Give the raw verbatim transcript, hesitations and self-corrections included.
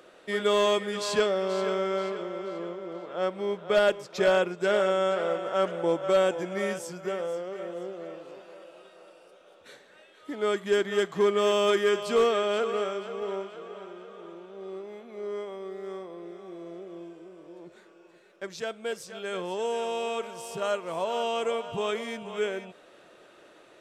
اینا میشم امو بد کردم اما بد نیستم. اینا گریه کنای تو امشب مثل هور سرها رو پایین بند.